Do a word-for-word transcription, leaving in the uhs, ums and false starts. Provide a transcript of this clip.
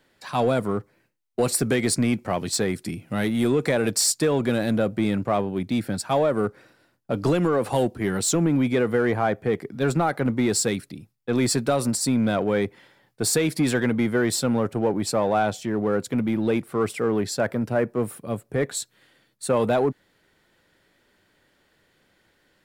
However, what's the biggest need? Probably safety, right? You look at it, it's still going to end up being probably defense. However, a glimmer of hope here, assuming we get a very high pick, there's not going to be a safety. At least it doesn't seem that way. The safeties are going to be very similar to what we saw last year, where it's going to be late first, early second type of, of picks. So that would